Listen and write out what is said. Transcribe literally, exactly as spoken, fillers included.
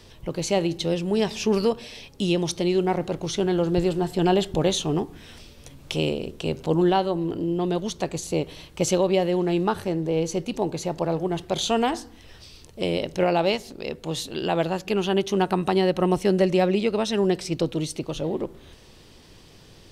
Lo que se ha dicho es muy absurdo y hemos tenido una repercusión en los medios nacionales por eso, ¿no? Que, que por un lado no me gusta que se, que Segovia dé una imagen de ese tipo, aunque sea por algunas personas, eh, pero a la vez, eh, pues la verdad es que nos han hecho una campaña de promoción del Diablillo que va a ser un éxito turístico seguro.